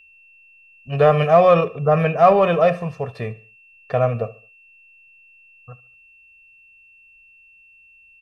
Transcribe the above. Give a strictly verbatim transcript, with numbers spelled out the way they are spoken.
ده من اول ده من اول الايفون اربعتاشر الكلام ده.